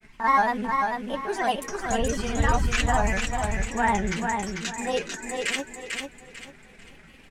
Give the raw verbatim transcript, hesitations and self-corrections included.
Um, um, it was like crazy enough when, when they, they, they, they